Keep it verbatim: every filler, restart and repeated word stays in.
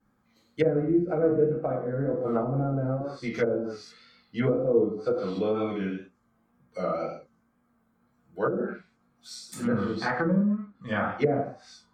Yeah, they use unidentified aerial phenomena now because U F O is such a loaded uh, word. Mm-hmm. Acronym? Yeah. Yes.